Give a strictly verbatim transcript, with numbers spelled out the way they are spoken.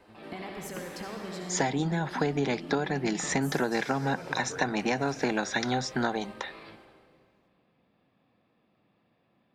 Zarina fue directora del Centro de Roma hasta mediados de los años noventa.